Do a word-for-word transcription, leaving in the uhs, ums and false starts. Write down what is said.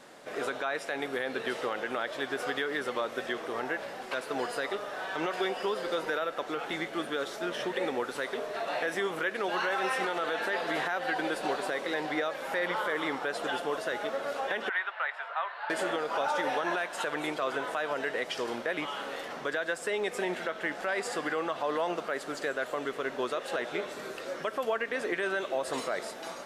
Is a guy standing behind the Duke two hundred. No, actually this video is about the Duke two hundred. That's the motorcycle. I'm not going close because there are a couple of T V crews who are still shooting the motorcycle. As you've read in Overdrive and seen on our website, we have ridden this motorcycle and we are fairly, fairly impressed with this motorcycle. And today the price is out. This is going to cost you one lakh seventeen thousand five hundred ex-showroom Delhi. Bajaj is saying it's an introductory price, so we don't know how long the price will stay at that point before it goes up slightly. But for what it is, it is an awesome price.